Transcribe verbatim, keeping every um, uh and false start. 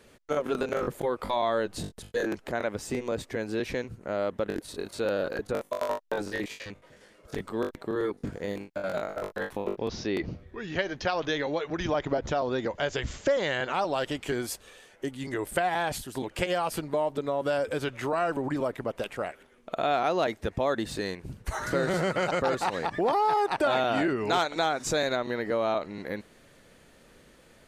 over to the Note four car, it's been kind of a seamless transition, uh, but it's it's a it's an organization. It's a great group, and uh, we'll see. Well, you head to Talladega. What what do you like about Talladega? As a fan, I like it because you can go fast. There's a little chaos involved in all that. As a driver, what do you like about that track? Uh, I like the party scene, pers personally. What the uh, you? Not not saying I'm going to go out and, and